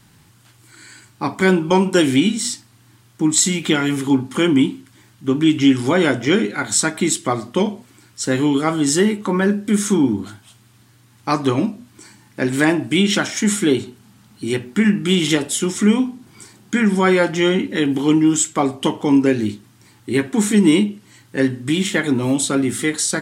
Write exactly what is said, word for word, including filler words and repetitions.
Après une bande d'avis, pour ceux qui arriveront le premier, d'obliger le voyageur à saquer ce palto, c'est raviser comme elle peut faire. Adon, elle vient de biche à chuffler. Il n'y a plus le biche à souffler, plus le voyageur est brunus palto condamné. Et pour finir, elle biche renonce à lui faire saquer.